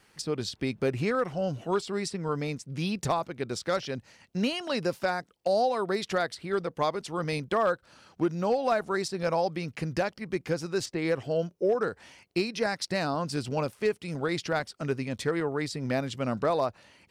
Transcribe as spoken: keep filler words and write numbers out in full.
so to speak. But here at home, horse racing remains the topic of discussion, namely the fact all our racetracks here in the province remain dark, with no live racing at all being conducted because of the stay-at-home order. Ajax Downs is one of fifteen racetracks under the Ontario Racing Management umbrella.